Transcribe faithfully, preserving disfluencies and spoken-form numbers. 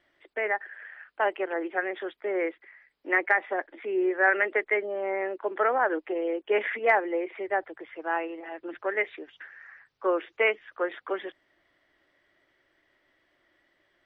espera para que realizan esos test na casa, si realmente teñen comprobado que, que é fiable ese dato que se vai dar nos colexios, cos test, cos cosas